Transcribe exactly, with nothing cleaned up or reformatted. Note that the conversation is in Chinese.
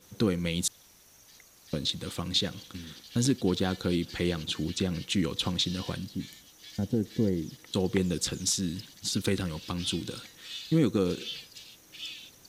对每一次转型的方向，嗯，但是国家可以培养出这样具有创新的环境，那这对周边的城市是非常有帮助的。因为有个